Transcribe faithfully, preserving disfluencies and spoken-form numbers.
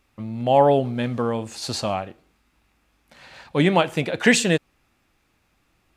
a moral member of society. Or you might think a Christian is